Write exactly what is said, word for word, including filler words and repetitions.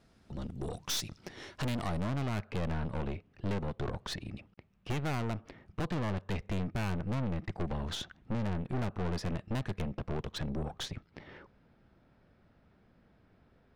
vuoksi. Hänen ainoana lääkkeenään oli levotyroksiini. Keväällä potilaalle tehtiin pään magneettikuvaus nenän yläpuolisen näkökenttäpuutoksen vuoksi.